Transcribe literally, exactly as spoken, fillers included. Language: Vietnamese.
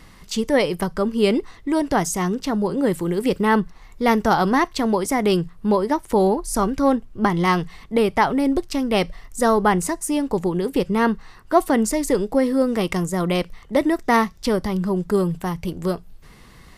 trí tuệ và cống hiến luôn tỏa sáng trong mỗi người phụ nữ Việt Nam, lan tỏa ấm áp trong mỗi gia đình, mỗi góc phố, xóm thôn, bản làng để tạo nên bức tranh đẹp, giàu bản sắc riêng của phụ nữ Việt Nam, góp phần xây dựng quê hương ngày càng giàu đẹp, đất nước ta trở thành hùng cường và thịnh vượng.